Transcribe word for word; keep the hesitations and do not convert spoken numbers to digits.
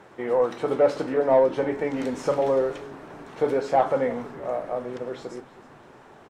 Or to the best of your knowledge, anything even similar to this happening uh, on the university?